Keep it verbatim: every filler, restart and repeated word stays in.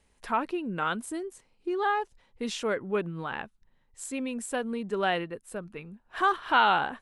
Talking nonsense? He laughed, his short wooden laugh, seeming suddenly delighted at something. Ha ha!